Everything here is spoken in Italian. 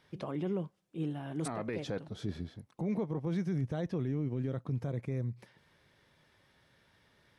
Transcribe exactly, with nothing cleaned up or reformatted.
di toglierlo il, lo stoppetto. Ah beh, certo, sì, sì, sì. Comunque a proposito di title io vi voglio raccontare che